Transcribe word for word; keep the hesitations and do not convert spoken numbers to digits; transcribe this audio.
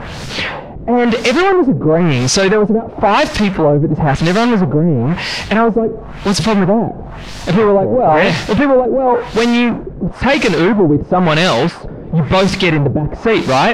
And everyone was agreeing. So there was about five people over at this house, and everyone was agreeing. And I was like, what's the problem with that? And people were like, well, and people were like, well, when you take an Uber with someone else, you both get in the back seat, right?